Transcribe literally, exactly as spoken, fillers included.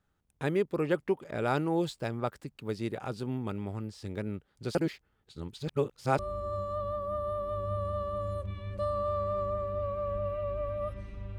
اَمہِ پروجیکٹُک اعلان اوس تَمہِ وقتٕکۍ وزیر اعظم منموہن سنگھن زٕ ساس۔